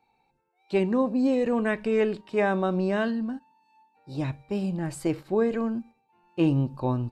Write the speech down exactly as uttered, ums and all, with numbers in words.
¿Que no vieron aquel que ama mi alma? Y apenas se fueron, encontraron